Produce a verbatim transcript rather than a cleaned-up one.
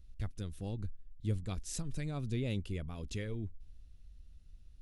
Captain Fogg, you've got something of the Yankee about you.